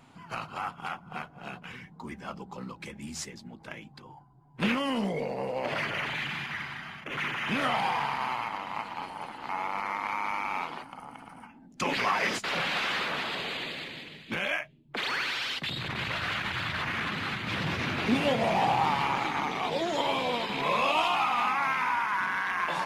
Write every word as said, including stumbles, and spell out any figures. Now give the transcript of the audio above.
Cuidado con lo que dices, Mutaito. ¡No! ¡Toma esto! ¿Eh?